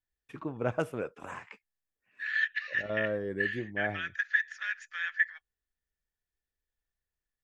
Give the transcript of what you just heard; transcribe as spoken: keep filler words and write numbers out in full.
Fica o braço, velho. Traca. Ai, ele é demais. Eu não ter feito isso antes, então eu fico